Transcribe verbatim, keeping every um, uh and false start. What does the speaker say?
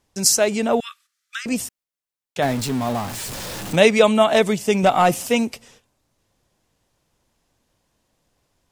and say, you know what, maybe things change in my life. Maybe I'm not everything that I think